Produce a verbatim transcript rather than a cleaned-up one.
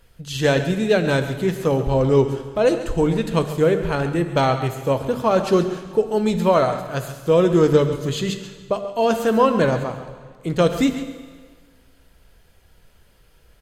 جدیدی در نزدیکی سائوپائولو برای تولید تاکسی‌های پرنده برقی ساخته خواهد شد که امیدوار است از سال دو هزار و بیست و شش به آسمان برود. این تاکسی